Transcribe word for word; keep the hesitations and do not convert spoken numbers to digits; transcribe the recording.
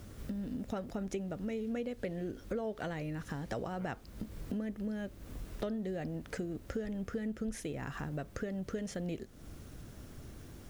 ความความจริงแบบไม่ไม่ได้เป็นโรคอะไรนะคะแต่ว่าแบบเมื่อเมื่อต้นเดือนคือเพื่อนเพื่อนเพิ่งเสียค่ะแบบเพื่อนเพื่อนสนิท